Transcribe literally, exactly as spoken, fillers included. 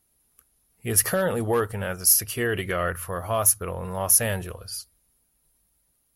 He is currently working as a security guard for a hospital in Los Angeles.